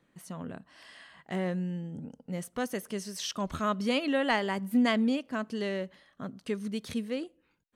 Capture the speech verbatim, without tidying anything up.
là. Euh, n'est-ce pas? Est-ce que je comprends bien là, la, la dynamique entre le, entre, que vous décrivez?